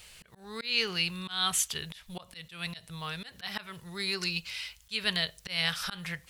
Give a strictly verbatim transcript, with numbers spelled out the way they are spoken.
really mastered what they're doing at the moment. They haven't really given it their one hundred